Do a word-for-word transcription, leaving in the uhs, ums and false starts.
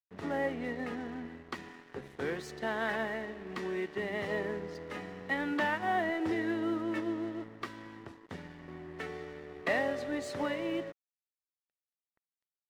playing the first time we danced, and I knew as we swayed